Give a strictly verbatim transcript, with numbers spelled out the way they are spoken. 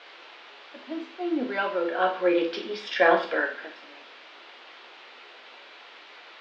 The Pennsylvania Railroad operated to East Stroudsburg, Pennsylvania.